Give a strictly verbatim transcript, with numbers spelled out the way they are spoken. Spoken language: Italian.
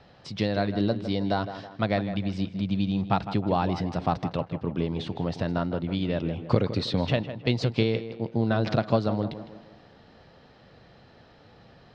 generali dell'azienda, magari divisi, li dividi in parti uguali senza farti troppi problemi su come stai andando a dividerli. Correttissimo. Cioè, penso che un'altra cosa molto